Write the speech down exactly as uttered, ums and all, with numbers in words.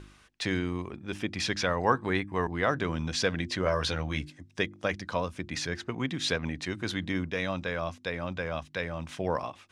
to the fifty-six hour work week where we are doing the seventy-two hours in a week. They like to call it fifty-six, but we do seventy-two because we do day on, day off, day on, day off, day on, four off.